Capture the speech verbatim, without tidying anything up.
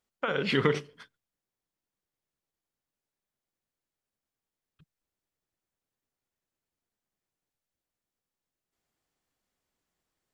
جول.